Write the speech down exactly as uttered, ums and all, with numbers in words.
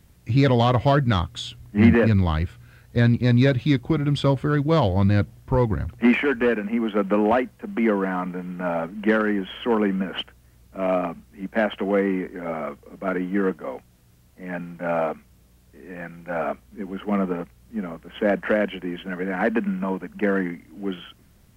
he had a lot of hard knocks he in, did. in life, and, and yet he acquitted himself very well on that program. He sure did, and he was a delight to be around, and uh, Gary is sorely missed. Uh, he passed away uh, about a year ago, and uh, and uh, it was one of the, you know, the sad tragedies and everything. I didn't know that Gary was